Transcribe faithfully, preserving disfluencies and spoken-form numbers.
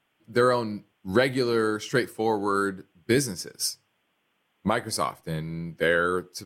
their own regular, straightforward businesses. Microsoft and their